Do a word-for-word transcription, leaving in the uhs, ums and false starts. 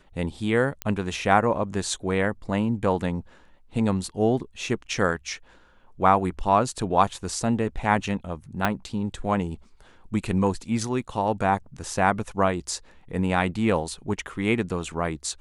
And here, under the shadow of this square, plain building, Hingham's old ship church, while we pause to watch the Sunday pageant of nineteen twenty, we can most easily call back the Sabbath rites and the ideals which created those rites,